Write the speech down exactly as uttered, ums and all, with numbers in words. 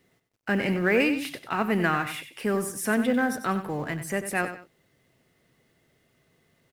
An enraged Avinash kills Sanjana's uncle and sets out